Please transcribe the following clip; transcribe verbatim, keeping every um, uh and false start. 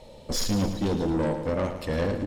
Passiamo qui a dell'opera, che è